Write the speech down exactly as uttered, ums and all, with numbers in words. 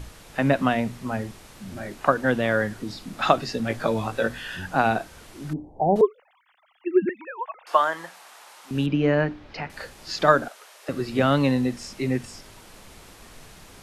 I met my my my partner there, and who's obviously my co-author. Uh, all it was a fun media tech startup that was young and in its in its